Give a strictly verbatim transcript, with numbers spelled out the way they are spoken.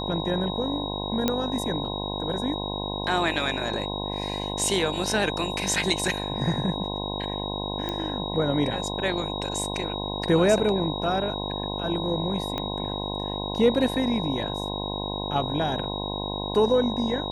plantean el juego, me lo vas diciendo. ¿Te parece bien? Ah, bueno, bueno, dale. Sí, vamos a ver con qué salís. Bueno, mira. Las preguntas. ¿Qué, qué te voy a preguntar algo muy simple. ¿Qué preferirías? ¿Hablar todo el día